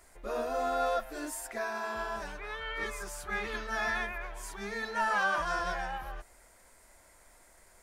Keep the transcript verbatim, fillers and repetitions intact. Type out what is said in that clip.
Above the sky, it's a sweet life, sweet life.